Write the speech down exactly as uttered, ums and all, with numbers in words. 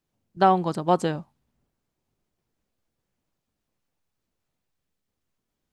나온 거죠. 맞아요.